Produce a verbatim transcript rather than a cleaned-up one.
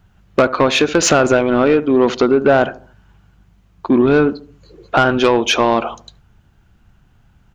و کاشف سرزمین‌های دورافتاده در گروه پنجاه و چهار